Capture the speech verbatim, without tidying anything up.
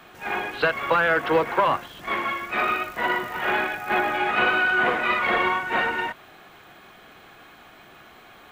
Set fire to a cross.